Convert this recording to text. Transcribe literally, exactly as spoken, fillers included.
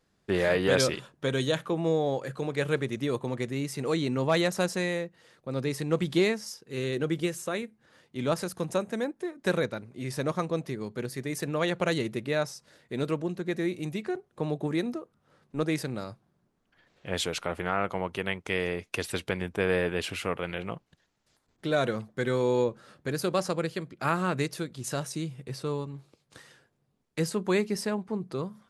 Sí, ahí ya Pero, sí. pero ya es como, es como que es repetitivo, es como que te dicen, oye, no vayas a ese, cuando te dicen no piques, eh, no piques side, y lo haces constantemente, te retan y se enojan contigo. Pero si te dicen no vayas para allá y te quedas en otro punto que te di- indican, como cubriendo, no te dicen nada. Eso es, que al final como quieren que, que estés pendiente de, de sus órdenes, ¿no? Claro, pero, pero eso pasa, por ejemplo. Ah, de hecho, quizás sí, eso, eso puede que sea un punto.